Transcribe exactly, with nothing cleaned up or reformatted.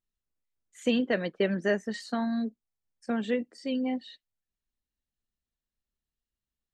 Sim, também temos essas que são, são jeitozinhas.